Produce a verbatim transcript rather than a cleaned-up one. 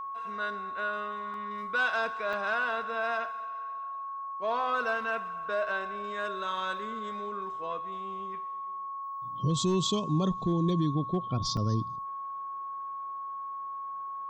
من أنبأك هذا قال نبأني العليم الخبير xusuuso markuu nebigu ku qarsaday